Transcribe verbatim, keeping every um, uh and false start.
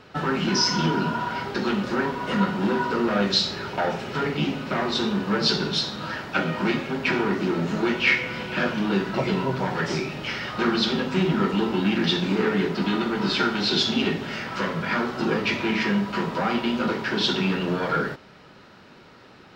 For his healing to convert and uplift the lives of thirty thousand residents, a great majority of which have lived in poverty. There has been a failure of local leaders in the area to deliver the services needed, from health to education, providing electricity and water.